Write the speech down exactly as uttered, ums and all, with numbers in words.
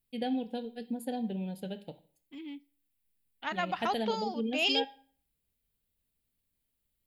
ده مرتبط مثلا بالمناسبات فقط. مهم. انا يعني حتى لما باجي بحطه ديلي. نازله.